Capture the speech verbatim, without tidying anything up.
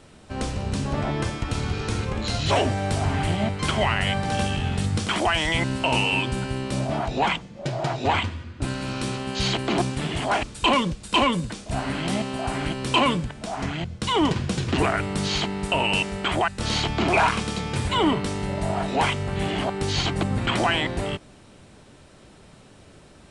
So, twang, twang, ugh, what, what, ugh, ugh, ugh, ugh, splat, ugh, twang, splat, ugh, what, twang.